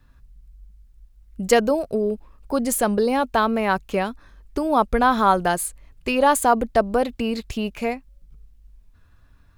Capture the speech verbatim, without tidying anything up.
ਜਦੋਂ ਉਹ ਕੁੱਝ ਸੰਭਲਿਆ ਤਾਂ ਮੈਂ ਆਖਿਆ, ਤੂੰ ਆਪਣਾ ਹਾਲ ਦੱਸ, ਤੇਰਾ ਸਭ ਟੱਬਰ ਟ੍ਹੀਰ ਠੀਕ ਹੈ?.